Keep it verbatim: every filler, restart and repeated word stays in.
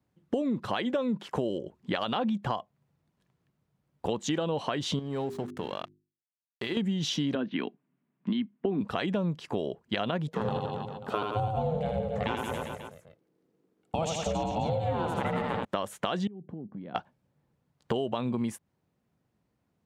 本怪談機構柳田。こちらの配信用ソフトは エービーシー ラジオ日本怪談機構柳田のスタジオトークや当番組